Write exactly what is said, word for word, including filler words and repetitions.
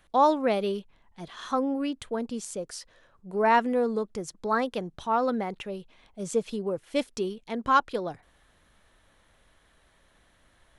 Already, at hungry twenty-six, Gravener looked as blank and parliamentary as if he were fifty and popular.